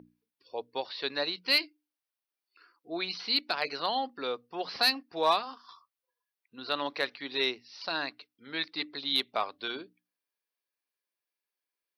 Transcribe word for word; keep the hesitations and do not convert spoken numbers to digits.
proportionnalité, où ici, par exemple, pour cinq poires, nous allons calculer cinq multiplié par deux,